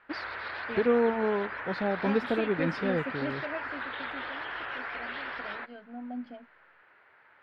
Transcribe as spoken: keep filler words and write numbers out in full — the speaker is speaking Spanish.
Pues, pero, o sea, ¿dónde Ah, está la sí, pues evidencia los de que... supuestos ejercicios que se están secuestrando entre ellos, no manchen.